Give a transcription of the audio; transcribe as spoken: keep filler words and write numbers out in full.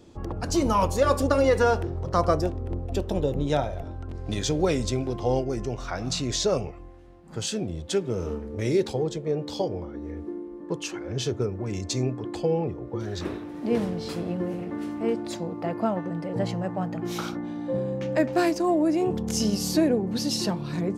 啊，进哦，只要出趟夜车，我刀杆就就痛得很厉害啊。你是胃经不通，胃中寒气盛，可是你这个眉头这边痛啊，也不全是跟胃经不通有关系。你不是因为迄厝贷款有问题才想要搬回来？哎，拜托，我已经几岁了，我不是小孩子。